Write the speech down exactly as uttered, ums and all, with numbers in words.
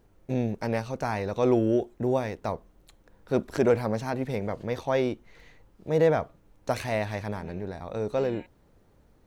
อืมอันเนี้ยเข้าใจแล้วก็รู้ด้วยแต่คือคือโดยธรรมชาติพี่เพลงแบบไม่ค่อยไม่ได้แบบจะแคร์ใครขนาดนั้นอยู่แล้วเออก็เลย